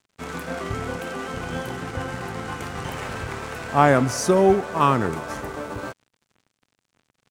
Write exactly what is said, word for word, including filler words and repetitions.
I am so honored